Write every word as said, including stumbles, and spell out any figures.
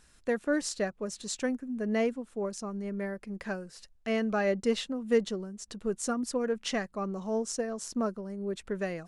Their first step was to strengthen the naval force on the American coast, and by additional vigilance to put some sort of check on the wholesale smuggling which prevailed.